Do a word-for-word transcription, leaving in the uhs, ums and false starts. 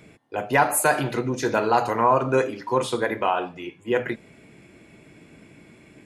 La piazza introduce dal lato nord il corso Garibaldi, via principale.